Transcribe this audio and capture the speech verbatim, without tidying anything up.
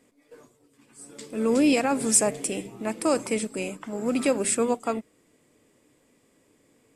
louis yaravuze ati natotejwe mu buryo bushoboka bwose